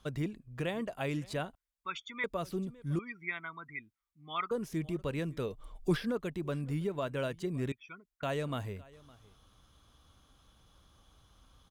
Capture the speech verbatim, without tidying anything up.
मधील grand आइलच्या पश्चिमेपासून लुईझियानामधील Morgan सिटीपर्यंत उष्णकटिबंधीय वादळाचे निरीक्षण कायम आहे.